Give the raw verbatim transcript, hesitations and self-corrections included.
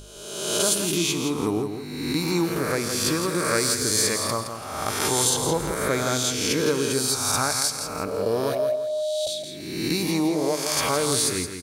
Justification Law, B D O provides tailored advice to the sector across corporate finance, due diligence, tax and all. B D O works tirelessly